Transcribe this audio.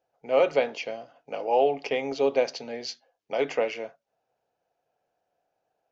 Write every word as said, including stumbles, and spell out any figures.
No adventure, no old kings or destinies, no treasure.